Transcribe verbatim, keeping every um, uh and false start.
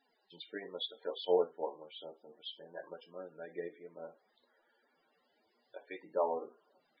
And Spree must have felt sorry for them or something for spending that much money. They gave him a, a fifty dollar